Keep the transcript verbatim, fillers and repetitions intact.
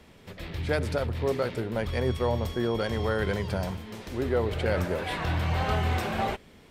Chad's the type of quarterback that can make any throw on the field, anywhere, at any time. We go with Chad Gillis.